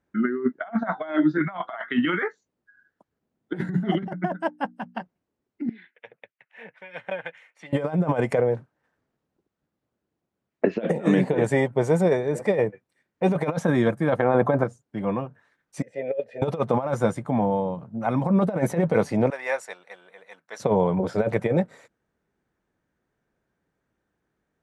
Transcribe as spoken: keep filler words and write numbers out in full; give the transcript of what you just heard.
Le digo, vamos a jugar. Me dice, no, ¿para que llores? Sin llorando, Mari Carmen. Exactamente. Híjole, sí, pues ese, es que es lo que lo hace divertido, a final de cuentas, digo, ¿no? Si, si no, si no te lo tomaras así como, a lo mejor no tan en serio, pero si no le dieras el, el, el- el peso emocional que tiene,